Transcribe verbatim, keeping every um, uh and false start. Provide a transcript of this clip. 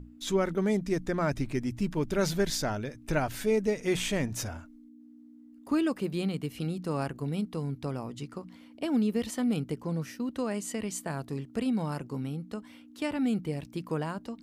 su argomenti e tematiche di tipo trasversale tra fede e scienza. Quello che viene definito argomento ontologico è universalmente conosciuto essere stato il primo argomento chiaramente articolato